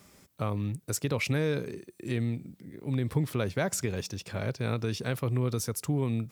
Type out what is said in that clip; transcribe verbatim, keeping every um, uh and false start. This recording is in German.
Ähm, es geht auch schnell eben um den Punkt vielleicht Werksgerechtigkeit, ja, dass ich einfach nur das jetzt tue, um